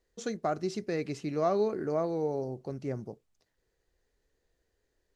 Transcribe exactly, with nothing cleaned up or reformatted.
soy partícipe de que si lo hago, lo hago con tiempo.